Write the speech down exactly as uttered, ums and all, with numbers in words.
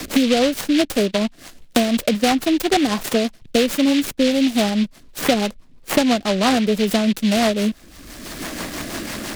He rose from the table, and, advancing to the master, basin and spoon in hand, said, somewhat alarmed at his own temerity,